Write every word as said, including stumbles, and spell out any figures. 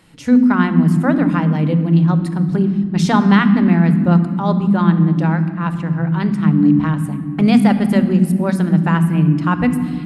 True crime was further highlighted when he helped complete Michelle McNamara's book, I'll Be Gone in the Dark, after her untimely passing. In this episode, we explore some of the fascinating topics